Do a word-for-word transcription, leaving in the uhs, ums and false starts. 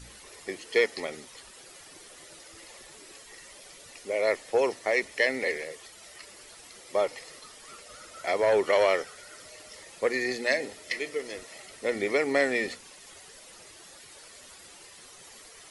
his statement. There are four or five candidates, but about our, what is his name? Lieberman. The Lieberman is